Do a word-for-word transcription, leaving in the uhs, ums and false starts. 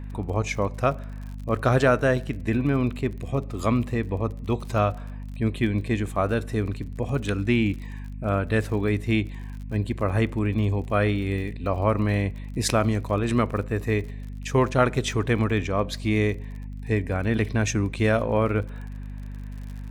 کو بہت شوق تھا، اور کہا جاتا ہے کہ دل میں ان کے بہت غم تھے، بہت دکھ تھا، کیونکہ ان کے جو فادر تھے ان کی بہت جلدی ڈیتھ ہو گئی تھی، ان کی پڑھائی پوری نہیں ہو پائی، یہ لاہور میں اسلامیہ کالج میں پڑھتے تھے، چھوڑ چھاڑ کے چھوٹے موٹے جابز کیے، پھر گانے لکھنا شروع کیا، اور